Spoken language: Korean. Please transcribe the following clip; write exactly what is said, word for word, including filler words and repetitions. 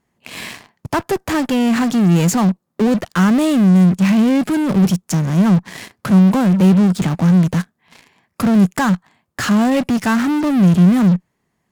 따뜻하게 하기 위해서 옷 안에 있는 얇은 옷 있잖아요. 그런 걸 내복이라고 합니다. 그러니까 가을비가 한 번 내리면